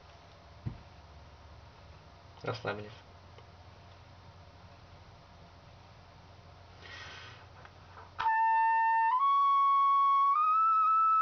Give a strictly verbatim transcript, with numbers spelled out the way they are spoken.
Расслабились.